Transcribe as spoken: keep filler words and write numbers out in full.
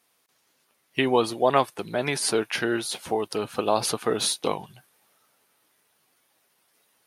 He was one of the many searchers for the Philosopher's Stone.